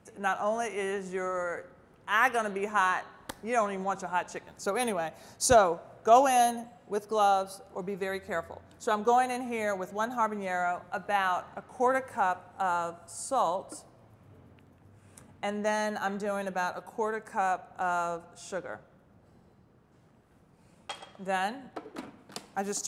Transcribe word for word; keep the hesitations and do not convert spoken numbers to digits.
Not only is your eye going to be hot, you don't even want your hot chicken. So anyway, so go in with gloves or be very careful. So I'm going in here with one habanero, about a quarter cup of salt, and then I'm doing about a quarter cup of sugar. Then I just